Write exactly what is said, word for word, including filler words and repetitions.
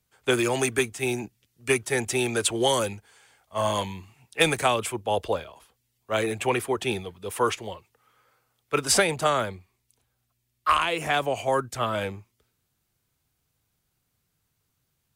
They're the only Big Ten, Big Ten team that's won um, in the college football playoff, right, in twenty fourteen, the, the first one. But at the same time, I have a hard time